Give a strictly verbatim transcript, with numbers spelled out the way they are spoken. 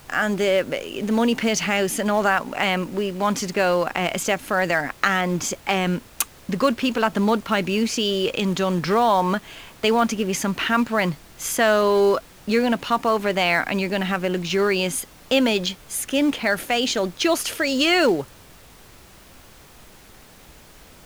and the the Money Pit House and all that, um, we wanted to go uh, a step further, and um, the good people at the Mud Pie Beauty in Dundrum, they want to give you some pampering. So you're going to pop over there and you're going to have a luxurious image skincare facial just for you.